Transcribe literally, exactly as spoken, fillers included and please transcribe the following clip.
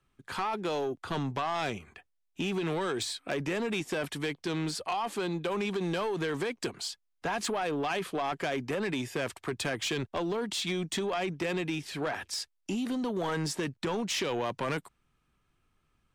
Chicago combined. Even worse, identity theft victims often don't even know they're victims. That's why LifeLock Identity Theft Protection alerts you to identity threats, even the ones that don't show up on a